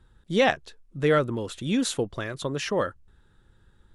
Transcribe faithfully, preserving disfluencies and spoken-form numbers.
Yet, they are the most useful plants on the shore.